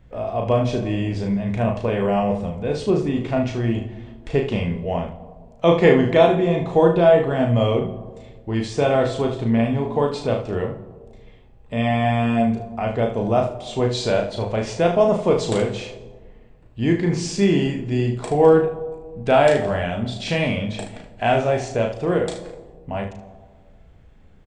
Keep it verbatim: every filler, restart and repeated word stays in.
a bunch of these and, and kind of play around with them. This was the country picking one. Okay, we've got to be in chord diagram mode. We've set our switch to manual chord step through. And I've got the left switch set. So if I step on the foot switch, you can see the chord diagrams change as I step through. My